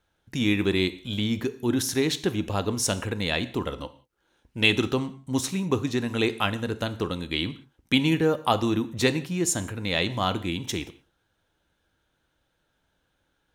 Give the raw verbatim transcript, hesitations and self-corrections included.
ഏഴ് വരെ ലീഗ് ഒരു ശ്രേഷ്ഠ വിഭാഗം സംഘടനയായി തുടർന്നു. നേതൃത്വം മുസ്ലിം ബഹുജനങ്ങളെ അണിനിരത്താൻ തുടങ്ങുകയും പിന്നീട് അത് ഒരു ജനകീയ സംഘടനയായി മാറുകയും ചെയ്തു.